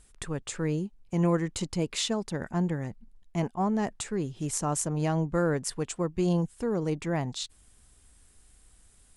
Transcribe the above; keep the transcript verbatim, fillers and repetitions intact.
to a tree in order to take shelter under it, and on that tree he saw some young birds which were being thoroughly drenched.